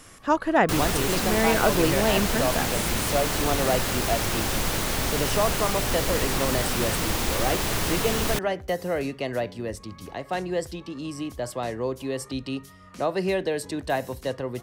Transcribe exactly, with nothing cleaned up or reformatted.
How could I be pleased to marry an ugly, lame princess? Swipe you want to write U S D T. So the short form of Tether is known as U S D T, alright? So you can even write Tether or you can write U S D T. I find U S D T easy, that's why I wrote U S D T. Now over here there's two type of Tether which